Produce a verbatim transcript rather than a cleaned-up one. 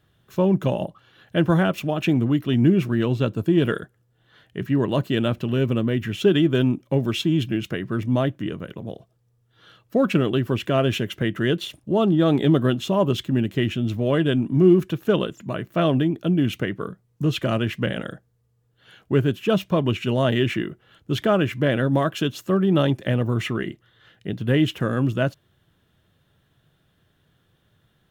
phone call, and perhaps watching the weekly newsreels at the theater. If you were lucky enough to live in a major city, then overseas newspapers might be available. Fortunately for Scottish expatriates, one young immigrant saw this communications void and moved to fill it by founding a newspaper, the Scottish Banner. With its just-published July issue, the Scottish Banner marks its thirty-ninth anniversary. In today's terms, that's